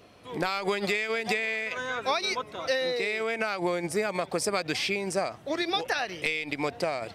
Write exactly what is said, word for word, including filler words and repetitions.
Nago njewe nje Njewe nago nzi amakosa badushinza. Uri motari? Eh ndi motari.